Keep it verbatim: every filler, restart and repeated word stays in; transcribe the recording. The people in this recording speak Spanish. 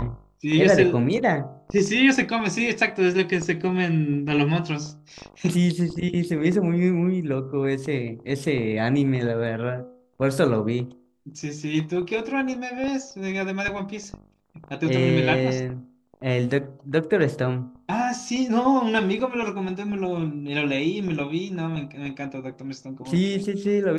Sí, yo Era de sé. comida. Sí, sí, ellos se come, sí, exacto, es lo que se comen a los monstruos. Sí, sí, sí, se me hizo muy, muy loco ese, ese anime, la verdad. Por eso lo vi. Sí, sí, ¿tú qué otro anime ves? eh, Además de One Piece. ¿A ti te gustan también largos? Eh, el Doc- Doctor Stone. Ah, sí, no, un amigo me lo recomendó, me lo, me lo leí, me lo vi, no, me, enc- me encanta Doctor Stone como... Sí, sí, sí, lo